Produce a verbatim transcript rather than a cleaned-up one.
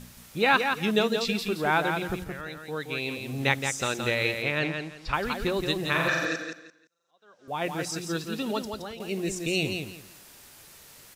Yeah, yeah, you know the Chiefs would rather be preparing for a game next Sunday, and Tyreek Hill didn't have other wide receivers even once playing in this game.